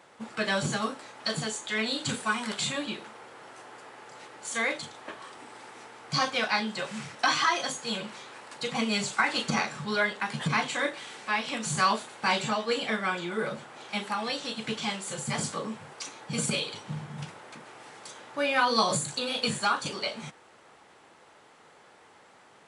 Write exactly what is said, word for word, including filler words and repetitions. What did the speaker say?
but also it's a journey to find the true you. Third, Tadao Ando, a high-esteemed Japanese architect who learned architecture by himself by traveling around Europe, and finally he became successful. He said, "When you are lost in an exotic land,